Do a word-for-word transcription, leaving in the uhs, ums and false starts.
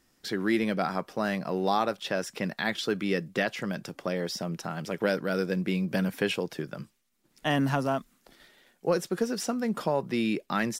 actually reading about how playing a lot of chess can actually be a detriment to players sometimes, like rather, rather than being beneficial to them. And how's that? Well, it's because of something called the Einstein